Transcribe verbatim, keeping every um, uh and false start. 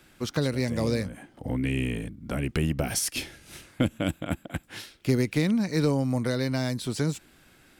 Euskal Herrian gaude. On est dans les Pays Basques. Quebecen edo Montrealen hain zuzen?